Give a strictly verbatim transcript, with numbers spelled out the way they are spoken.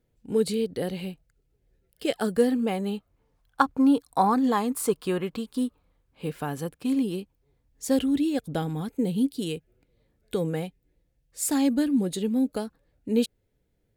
مجھے ڈر ہے کہ اگر میں نے اپنی آن لائن سیکیورٹی کی حفاظت کے لیے ضروری اقدامات نہیں کیے تو میں سائبر مجرموں کا نش